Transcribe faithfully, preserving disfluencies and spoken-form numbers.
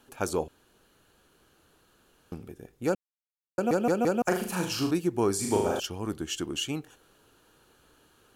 تظاهر بده. یا اگه تجربه بازی با بچه ها رو داشته باشین